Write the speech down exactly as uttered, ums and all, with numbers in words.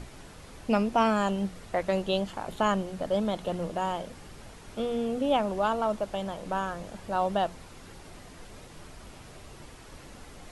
น้ำตาลกับกางเกงขาสั้นจะได้แมทกับหนูได้อืมพี่อยากรู้ว่าเราจะไปไหนบ้างแล้วแบบ